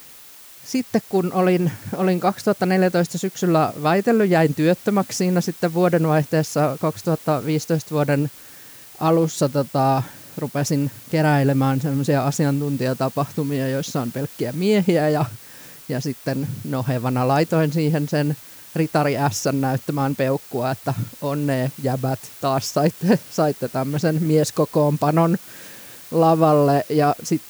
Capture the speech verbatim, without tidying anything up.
Sitten kun olin, olin kaksituhattaneljätoista syksyllä väitellyt, jäin työttömäksi siinä sitten vuodenvaihteessa kaksituhattaviisitoista vuoden alussa tota, rupesin keräilemään sellaisia asiantuntijatapahtumia, joissa on pelkkiä miehiä ja, ja sitten nohevana laitoin siihen sen Ritari S:n näyttämään peukkua, että onne jäbät taas saitte, saitte tämmöisen mieskokoonpanon lavalle ja sitten